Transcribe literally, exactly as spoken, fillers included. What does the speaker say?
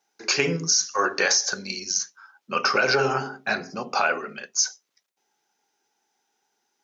Kings or destinies, no treasure and no pyramids.